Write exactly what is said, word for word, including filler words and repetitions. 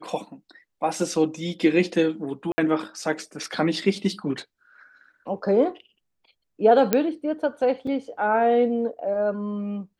kochen? Was ist so die Gerichte, wo du einfach sagst, das kann ich richtig gut? Okay. Ja, da würde ich dir tatsächlich ein, ähm,